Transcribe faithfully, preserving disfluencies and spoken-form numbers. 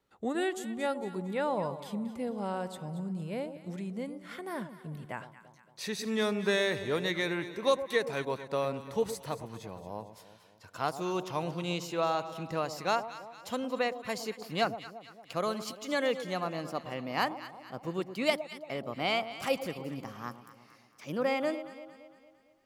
오늘 준비한 곡은요, 김태화, 정훈이의 우리는 하나입니다. 칠십 년대 연예계를 뜨겁게 달궜던 톱스타 부부죠. 자, 가수 정훈이 씨와 김태화 씨가 천구백팔십구 년 결혼 십 주년을 기념하면서 발매한 부부 듀엣 앨범의 타이틀곡입니다. 자, 이 노래는